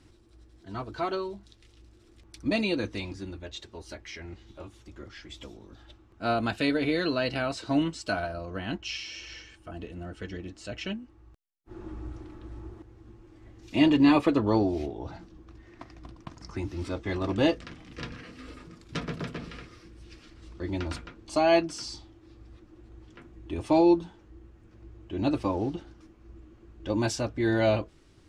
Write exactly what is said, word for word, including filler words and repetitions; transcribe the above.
an avocado, many other things in the vegetable section of the grocery store. Uh, my favorite here, Lighthouse Homestyle Ranch. Find it in the refrigerated section. And now for the roll. Clean things up here a little bit. Bring in the sides. Do a fold. Do another fold. Don't mess up your uh,